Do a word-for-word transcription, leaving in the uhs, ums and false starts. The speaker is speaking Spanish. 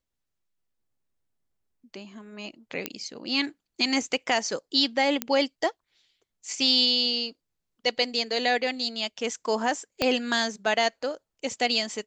Déjame reviso bien. En este caso, ida y vuelta, si dependiendo de la aerolínea que escojas, el más barato estaría en